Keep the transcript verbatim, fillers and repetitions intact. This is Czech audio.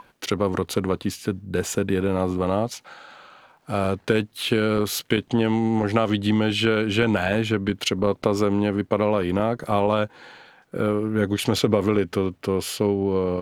třeba v roce dva tisíce deset, jedenáct, dvanáct. Teď zpětně možná vidíme, že, že ne, že by třeba ta země vypadala jinak, ale jak už jsme se bavili, to, to jsou